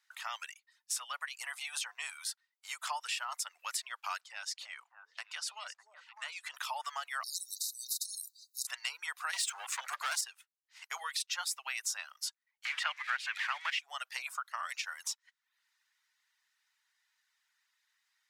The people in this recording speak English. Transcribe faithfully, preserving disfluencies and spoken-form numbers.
comedy, celebrity interviews, or news, you call the shots on what's in your podcast queue. And guess what? Now you can call them on your the Name Your Price tool from Progressive. It works just the way it sounds. You tell Progressive how much you want to pay for car insurance.